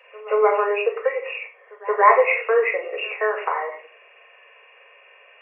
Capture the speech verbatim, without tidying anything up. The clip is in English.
The lover is the priest. The ravished virgin is terrified.